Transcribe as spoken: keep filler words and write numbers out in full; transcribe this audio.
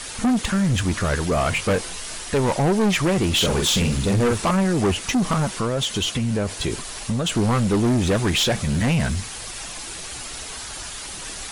Three times we tried to rush, but they were always ready, so it seemed, and their fire was too hot for us to stand up to, unless we wanted to lose every second man.